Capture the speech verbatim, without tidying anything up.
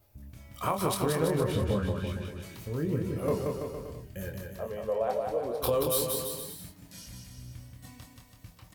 How's this three and over so far? Three and oh. And, I mean, the last one was close.